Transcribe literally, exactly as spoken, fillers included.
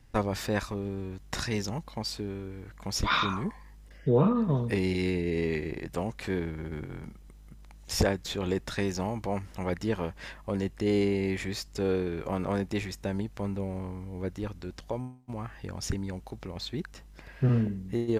Ça va faire euh, treize ans qu'on se, qu'on s'est connus. Waouh! Et donc, euh, ça, sur les treize ans, bon, on va dire, euh, on était juste, euh, on, on était juste amis pendant, on va dire, deux trois mois. Et on s'est mis en couple ensuite. Hmm. Et